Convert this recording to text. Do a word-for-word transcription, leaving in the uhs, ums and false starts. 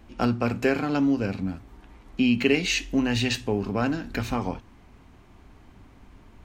el parterre a la moderna, i hi creix una gespa urbana que fa goig.